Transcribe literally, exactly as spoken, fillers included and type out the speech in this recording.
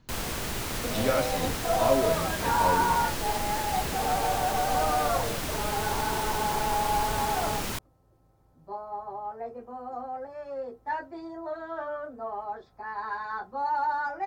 G R C R one and R one. Болить, болить, та біла ножка, болить.